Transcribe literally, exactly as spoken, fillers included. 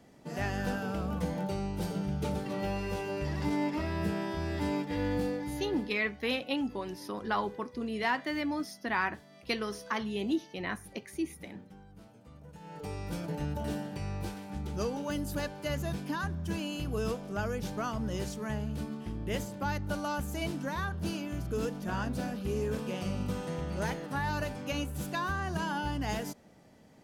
Singer ve en Gonzo la oportunidad de demostrar que los alienígenas existen. The windswept desert country will flourish from this rain. Despite the loss in drought years, good times are here again. Black cloud against the skyline as